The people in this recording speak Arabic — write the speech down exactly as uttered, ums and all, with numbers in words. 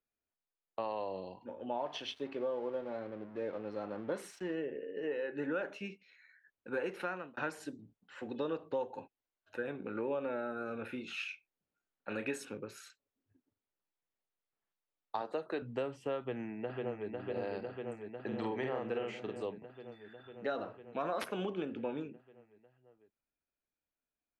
اه. وما اقعدش اشتكي بقى واقول انا انا متضايق وانا زعلان. بس آه، دلوقتي بقيت فعلا بحس بفقدان الطاقة. فاهم اللي هو انا مفيش، انا جسم بس. اعتقد ده بسبب ان احنا بن الدوبامين عندنا مش متظبط. جدع، ما انا اصلا مدمن دوبامين.